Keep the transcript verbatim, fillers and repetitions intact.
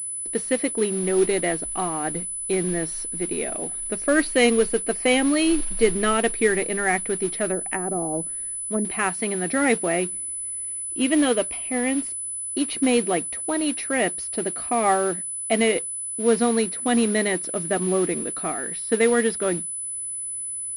specifically noted as odd in this video. The first thing was that the family did not appear to interact with each other at all when passing in the driveway, even though the parents each made like twenty trips to the car, and it was only twenty minutes of them loading the car. So they were just going